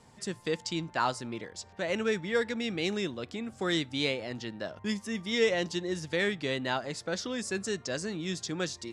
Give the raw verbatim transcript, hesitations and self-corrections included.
to fifteen thousand meters. But anyway, we are gonna be mainly looking for a V eight engine though, because the V eight engine is very good now, especially since it doesn't use too much diesel.